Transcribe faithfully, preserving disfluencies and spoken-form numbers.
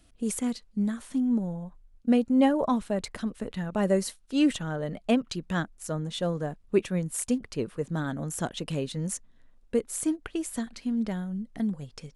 He said nothing more, made no offer to comfort her by those futile and empty pats on the shoulder which were instinctive with man on such occasions, but simply sat him down and waited.